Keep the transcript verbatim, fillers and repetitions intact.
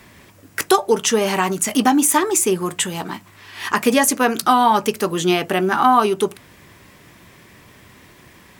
Kto určuje hranice? Iba my sami si ich určujeme. A keď ja si poviem, o, TikTok už nie je pre mňa, o, YouTube...